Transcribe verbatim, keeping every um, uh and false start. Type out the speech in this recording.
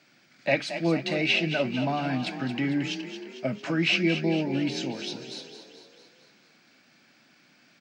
Exploitation of mines produced appreciable resources.